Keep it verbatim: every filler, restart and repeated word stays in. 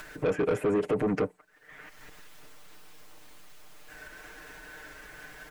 hasta cierto punto.